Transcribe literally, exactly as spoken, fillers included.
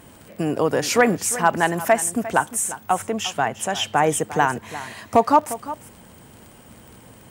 oder Shrimps haben einen festen Platz auf dem Schweizer Speiseplan. Pro Kopf